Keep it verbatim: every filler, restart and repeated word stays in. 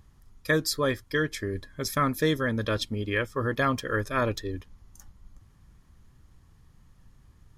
Kout's wife Gertrude has found favor in the Dutch media for her down-to-earth attitude.